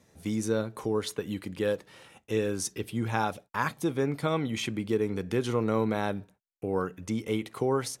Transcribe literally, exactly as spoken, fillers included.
Visa course that you could get is if you have active income, you should be getting the Digital Nomad or D eight course.